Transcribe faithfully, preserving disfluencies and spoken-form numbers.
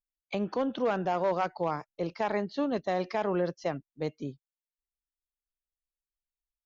Enkontruan dago gakoa, elkar entzun eta elkar ulertzean, beti.